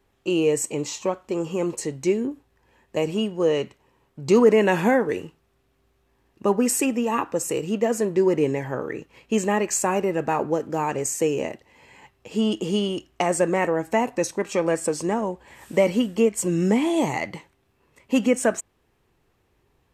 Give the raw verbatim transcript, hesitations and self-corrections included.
is instructing him to do, that he would do it in a hurry. But we see the opposite. He doesn't do it in a hurry. He's not excited about what God has said. He, he, as a matter of fact, the scripture lets us know that he gets mad. He gets upset.